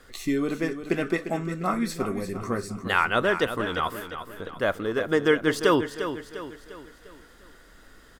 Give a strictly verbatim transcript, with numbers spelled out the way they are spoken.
Q would have been, been a bit on the nose for the wedding present. No, no, they're different enough. Definitely. I mean, they're, they're still...